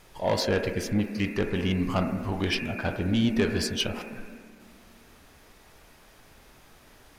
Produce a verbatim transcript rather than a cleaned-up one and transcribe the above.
auch auswärtiges Mitglied der Berlin-Brandenburgischen Akademie der Wissenschaften.